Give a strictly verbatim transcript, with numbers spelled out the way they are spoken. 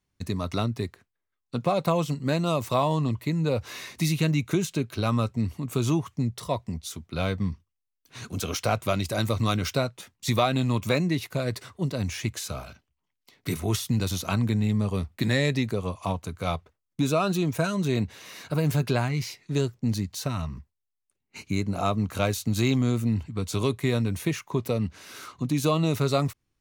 mit dem Atlantik. Ein paar tausend Männer, Frauen und Kinder, die sich an die Küste klammerten und versuchten, trocken zu bleiben. Unsere Stadt war nicht einfach nur eine Stadt, sie war eine Notwendigkeit und ein Schicksal. Wir wussten, dass es angenehmere, gnädigere Orte gab. Wir sahen sie im Fernsehen, aber im Vergleich wirkten sie zahm. Jeden Abend kreisten Seemöwen über zurückkehrenden Fischkuttern und die Sonne versank